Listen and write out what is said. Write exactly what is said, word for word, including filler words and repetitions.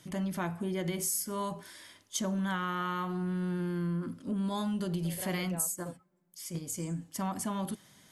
Anni fa e quelli di adesso c'è una, un, un mondo di Un gran differenza. gap. Sì, sì, siamo, siamo tutti